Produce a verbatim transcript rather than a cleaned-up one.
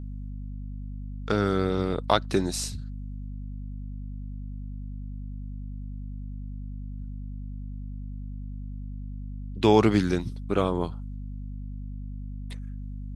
Ee, Akdeniz. Doğru bildin. Bravo.